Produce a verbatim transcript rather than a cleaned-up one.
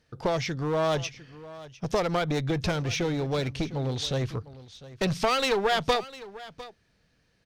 across your garage, I thought it might be a good time to show you a way to keep them a little safer. And finally, a wrap up.